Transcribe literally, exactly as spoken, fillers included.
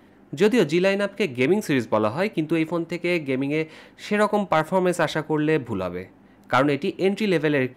যদিও জি line আপকে gaming series বলা হয়, কিন্তু এই ফোন থেকে গেমিংয়ে সেরকম পারফরমেন্স আশা করলে ভুল হবে, কারণ এটি এন্ট্রি লেভেলের